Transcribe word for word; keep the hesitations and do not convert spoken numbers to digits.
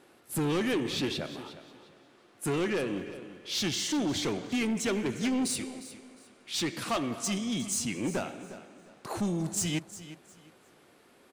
责任是什么？责任是戍守边疆的英雄，是抗击疫情的突击。